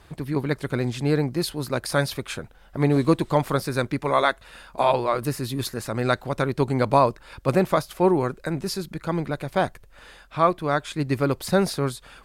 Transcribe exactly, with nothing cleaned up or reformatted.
point of view of electrical engineering, this was like science fiction. I mean, we go to conferences and people are like, oh, uh, this is useless. I mean, like, what are you talking about? But then fast forward, and this is becoming like a fact. How to actually develop sensors